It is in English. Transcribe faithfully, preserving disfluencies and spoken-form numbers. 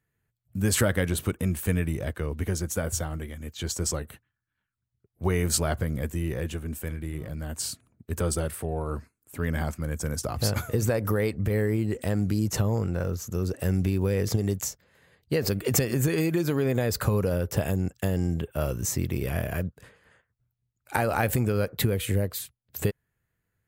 This track I just put infinity echo because it's that sound again. It's just this like waves lapping at the edge of infinity, and that's it does that for three and a half minutes and it stops. Yeah. Is that great buried M B tone? Those those M B waves. I mean, it's yeah, it's a it's a, it's a it is a really nice coda to end end uh, the C D. I I I, I think those two extra tracks fit